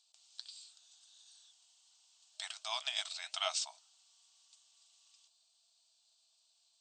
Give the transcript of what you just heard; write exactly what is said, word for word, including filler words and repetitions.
Perdone el retraso.